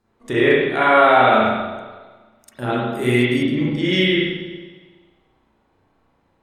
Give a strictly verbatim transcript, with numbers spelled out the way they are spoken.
ter a, a e, e, e